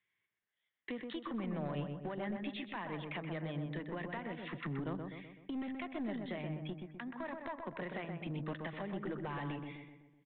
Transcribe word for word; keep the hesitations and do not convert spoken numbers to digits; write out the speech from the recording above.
Per chi come noi vuole anticipare il cambiamento e guardare al futuro, i mercati emergenti, ancora poco presenti nei portafogli globali,